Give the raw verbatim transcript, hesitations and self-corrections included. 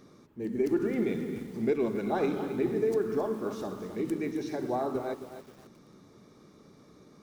Maybe they were dreaming in the middle of the night. Maybe they were drunk or something. Maybe they just had wild